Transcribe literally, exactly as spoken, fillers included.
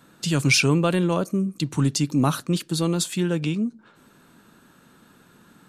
Nicht auf dem Schirm bei den Leuten? Die Politik macht nicht besonders viel dagegen?